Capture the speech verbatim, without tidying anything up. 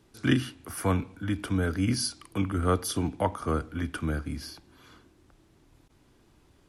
Östlich von Litoměřice und gehört zum Okres Litoměřice.